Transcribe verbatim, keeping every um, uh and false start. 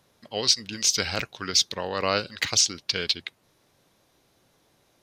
Außendienst der Herkules Brauerei in Kassel tätig.